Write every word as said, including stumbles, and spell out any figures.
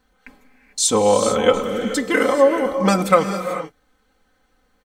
Så jag tycker, ja, men fram...